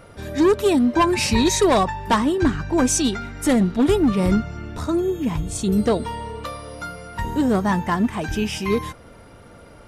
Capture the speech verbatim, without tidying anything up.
如电光石烁，白马过隙，怎不令人怦然心动？扼腕感慨之时，